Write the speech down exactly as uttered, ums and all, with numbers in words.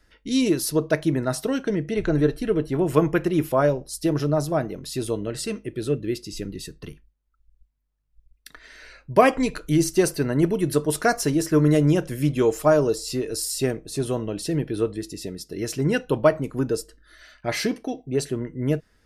И с вот такими настройками переконвертировать его в эм пи три файл с тем же названием. Сезон ноль семь, эпизод двести семьдесят три. Батник, естественно, не будет запускаться, если у меня нет видеофайла сезон ноль семь, эпизод двести семьдесят три. Если нет, то батник выдаст ошибку, если нет